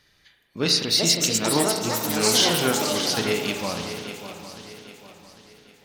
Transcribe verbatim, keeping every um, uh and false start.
Весь російський народ був не лише жертвою царя Івана.